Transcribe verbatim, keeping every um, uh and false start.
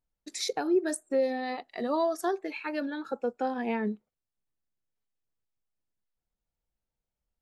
مش قوي، بس آه، اللي هو وصلت لحاجة من اللي انا خططتها يعني.